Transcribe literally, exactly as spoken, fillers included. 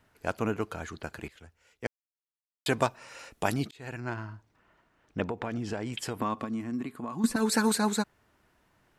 Já to nedokážu tak rychle. Jak třeba paní Černá, nebo paní Zajícová, paní Hendriková. Husa, husa, husa, husa.